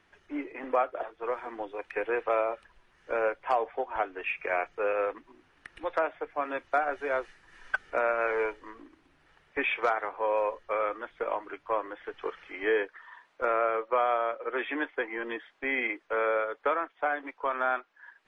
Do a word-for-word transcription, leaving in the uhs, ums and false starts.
این باید از راه مذاکره و توافق حلش کرد. متاسفانه بعضی از کشورها مثل آمریکا، مثل ترکیه و رژیم صهیونیستی دارن سعی میکنن